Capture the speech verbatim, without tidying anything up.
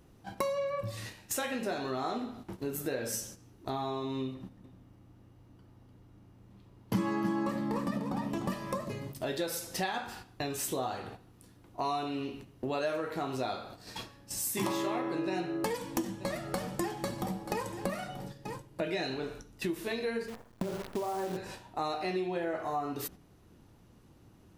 Second time around, it's this. Um, I just tap and slide on whatever comes out. C sharp, and then again with two fingers, slide uh, anywhere on the